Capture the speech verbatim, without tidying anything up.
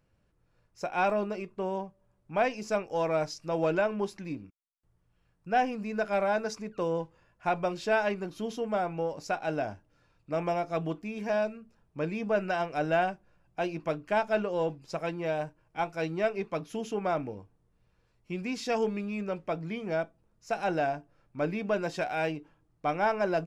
Sa araw na ito, may isang oras na walang Muslim na hindi nakaranas nito habang siya ay nagsusumamo sa ala ng mga kabutihan, maliban na ang ala ay ipagkakaloob sa kanya ang kanyang ipagsusumamo. Hindi siya humingi ng paglingap sa ala maliban na siya ay pangangalag